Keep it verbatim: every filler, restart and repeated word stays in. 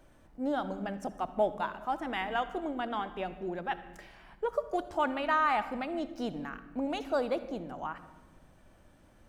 เหงื่อมึงมันสกปรกอ่ะเข้าใจไหมแล้วคือมึงมานอนเตียงกูแล้วแบบแล้วคือกูทนไม่ได้อ่ะคือแม่งมีกลิ่นอ่ะมึงไม่เคยได้กลิ่นเหรอวะ